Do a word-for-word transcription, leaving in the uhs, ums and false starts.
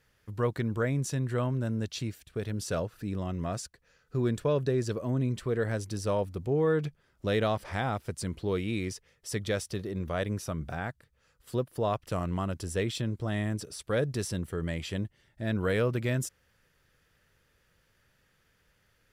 broken brain syndrome than the chief twit himself, Elon Musk, who in twelve days of owning Twitter has dissolved the board, laid off half its employees, suggested inviting some back, flip-flopped on monetization plans, spread disinformation, and railed against